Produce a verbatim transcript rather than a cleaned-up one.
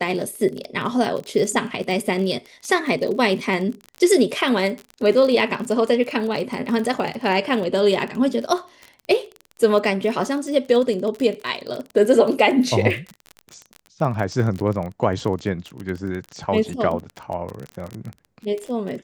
待了四年，然后后来我去了上海待三年。上海的外滩，就是你看完维多利亚港之后再去看外滩，然后你再回来回来看维多利亚港，会觉得哦，哎，怎么感觉好像这些 building 都变矮了的这种感觉。哦，上海是很多这种怪兽建筑，就是超级高的 tower 这样子。没错没